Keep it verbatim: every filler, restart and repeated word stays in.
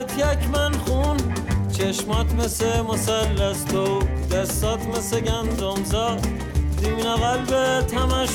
یک من خون، چشمات مثل مثلث تو، دستات مثل گندم زاد، دیمین قلبت همش